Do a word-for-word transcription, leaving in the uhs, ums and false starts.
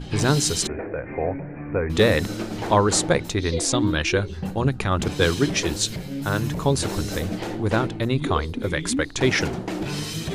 His ancestors, therefore, though dead, are respected in some measure on account of their riches and, consequently, without any kind of expectation.